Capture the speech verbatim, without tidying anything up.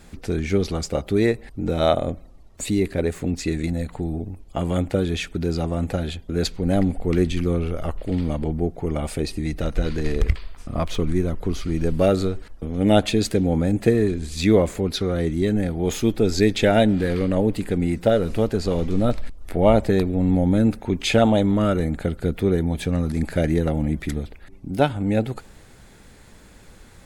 jos la statuie, dar fiecare funcție vine cu avantaje și cu dezavantaje. Le spuneam colegilor acum la Bobocu, la festivitatea de absolvirea cursului de bază, în aceste momente, Ziua Forțelor Aeriene, o sută zece ani de aeronautică militară, toate s-au adunat, poate un moment cu cea mai mare încărcătură emoțională din cariera unui pilot. Da, mi-aduc